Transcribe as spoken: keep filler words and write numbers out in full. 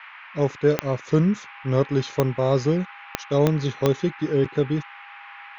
Auf der A fünf nördlich von Basel stauen sich häufig die Lkw.